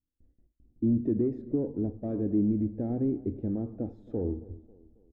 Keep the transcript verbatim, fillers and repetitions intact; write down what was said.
In tedesco la paga dei militari è chiamata "Sold".